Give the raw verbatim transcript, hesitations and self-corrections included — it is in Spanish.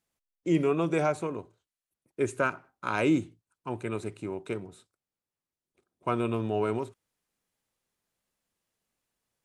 y no nos deja solo. Está ahí, aunque nos equivoquemos. Cuando nos movemos